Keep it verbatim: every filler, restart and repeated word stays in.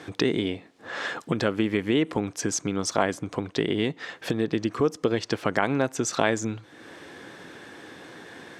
punkt de. Unter w w w punkt cis Reisen punkt de findet ihr die Kurzberichte vergangener C I S-Reisen,